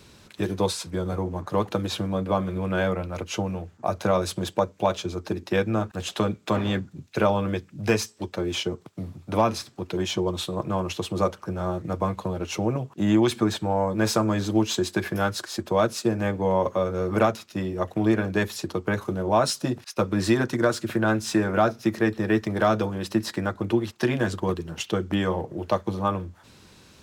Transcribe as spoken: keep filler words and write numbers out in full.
jer dosta bio na rubu bankrota. Mi smo imali dva milijuna eura na računu, a trebali smo isplatiti plaće za tri tjedna. Znači to, to nije, trebalo nam je deset puta više, dvadeset puta više u odnosu na, na ono što smo zatekli na, na bankovnom računu. I uspjeli smo ne samo izvući se iz te financijske situacije, nego uh, vratiti akumulirani deficit od prethodne vlasti, stabilizirati gradske financije, vratiti kreditni rating grada u investicijski nakon dugih trinaest godina, što je bio u takozvanom